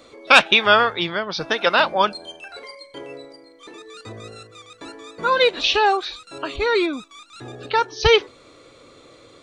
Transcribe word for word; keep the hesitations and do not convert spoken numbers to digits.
he, remember, he remembers to think on that one. No need to shout. I hear you. I got the safe